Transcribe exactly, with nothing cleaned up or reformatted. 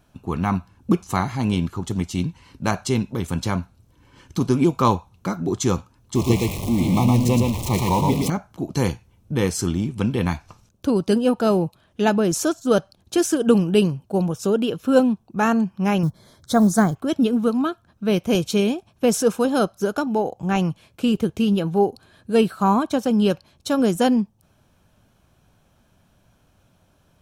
của năm bứt phá hai nghìn không trăm mười chín đạt trên bảy phần trăm. Thủ tướng yêu cầu các bộ trưởng, chủ tịch Ủy ban nhân dân phải có biện pháp cụ thể để xử lý vấn đề này. Thủ tướng yêu cầu là bởi sốt ruột trước sự đủng đỉnh của một số địa phương, ban, ngành trong giải quyết những vướng mắc về thể chế, về sự phối hợp giữa các bộ, ngành khi thực thi nhiệm vụ, gây khó cho doanh nghiệp, cho người dân.